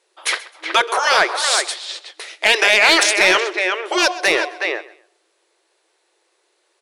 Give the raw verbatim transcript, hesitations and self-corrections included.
the Christ. And they asked him, what then?